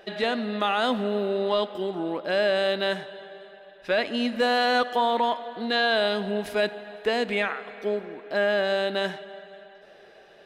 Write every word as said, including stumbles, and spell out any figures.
جمعه وقرآنه فإذا قرأناه فاتبع قرآنه